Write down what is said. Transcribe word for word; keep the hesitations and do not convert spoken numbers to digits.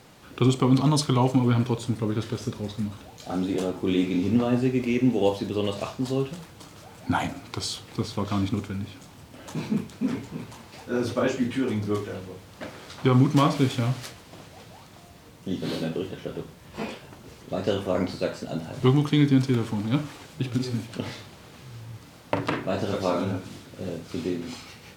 Das ist bei uns anders gelaufen, aber wir haben trotzdem, glaube ich, das Beste draus gemacht. Haben Sie Ihrer Kollegin Hinweise gegeben, worauf sie besonders achten sollte? Nein, das, das war gar nicht notwendig. Das Beispiel Thüringen wirkt einfach. Ja, mutmaßlich, ja. Ich habe eine Berichterstattung. Weitere Fragen zu Sachsen-Anhalt? Irgendwo klingelt hier ein Telefon, ja? Ich bin's nicht. Weitere Fragen äh, zu dem